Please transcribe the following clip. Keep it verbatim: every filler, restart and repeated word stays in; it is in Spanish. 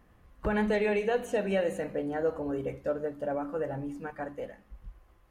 Con anterioridad se había desempeñado como director del trabajo de la misma cartera.